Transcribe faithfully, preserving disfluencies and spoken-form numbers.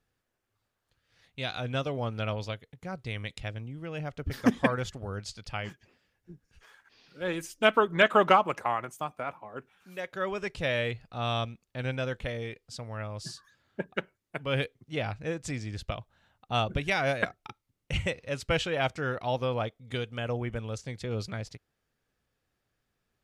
Yeah, another one that I was like, God damn it, Kevin, you really have to pick the hardest words to type. Hey, it's Necro Necrogoblicon. It's not that hard. Necro with a K, um, and another K somewhere else. But yeah, it's easy to spell. Uh, but yeah, especially after all the like good metal we've been listening to, it was nice to